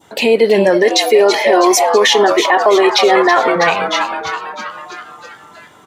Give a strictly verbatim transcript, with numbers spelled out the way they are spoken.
Located in the Litchfield Hills portion of the Appalachian mountain range.